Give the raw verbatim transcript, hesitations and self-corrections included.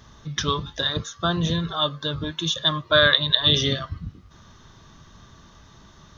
It drove the expansion of the British Empire in Asia.